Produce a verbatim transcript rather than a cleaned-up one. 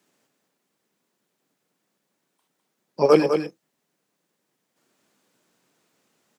قول.